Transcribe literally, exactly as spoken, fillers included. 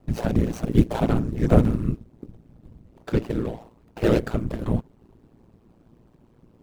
이 자리에서 이탈한 유다는 그 길로 계획한 대로